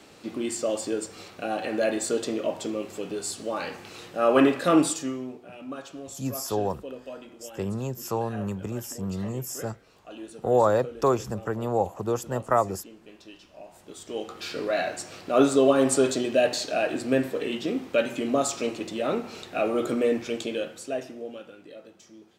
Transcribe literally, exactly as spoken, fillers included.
degrees Celsius, uh, and that is certainly optimum for this wine. Uh, when it comes to uh, much more structured, fuller-bodied wines, стремится он не бриться, не мыться. О, это точно про него. Художественная правда. The Stork Shiraz. Now, this is a wine certainly that uh, is meant for aging, but if you must drink it young, I would recommend drinking it slightly warmer than the other two.